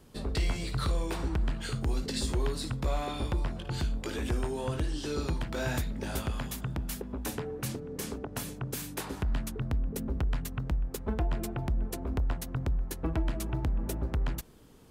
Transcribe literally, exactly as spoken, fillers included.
Decode what this was about, but I don't wanna look back now.